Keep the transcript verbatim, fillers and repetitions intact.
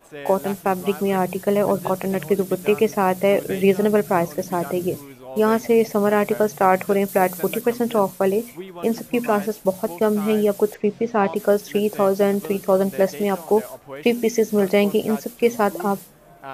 Cotton fabric में article है और कॉटन नट के दुपट्टे के साथ है, रीजनेबल प्राइस के साथ है। ये यहाँ से समर आर्टिकल स्टार्ट हो रहे हैं फ्लैट फोर्टी परसेंट ऑफ वाले। इन सब की प्राइसेस बहुत कम हैं। ये आपको three piece articles three thousand three thousand plus में आपको थ्री पीसेस मिल जाएंगे। इन सब के साथ आप